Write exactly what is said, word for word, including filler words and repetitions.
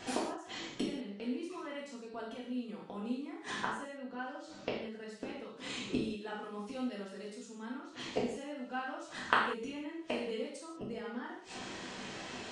tienen el mismo derecho que cualquier niño o niña a ser educados en el respeto y la promoción de los derechos humanos, en ser educados a que tienen el derecho de amar